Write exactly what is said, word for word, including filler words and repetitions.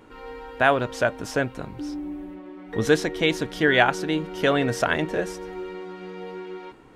That would upset the symptoms. Was this a case of curiosity killing the scientist?